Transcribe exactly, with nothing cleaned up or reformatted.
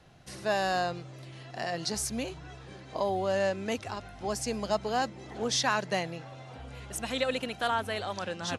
الجسمي وميك اب وسيم مغبغب والشعر داني. اسمحي لي اقول لك انك طالعه زي القمر النهارده.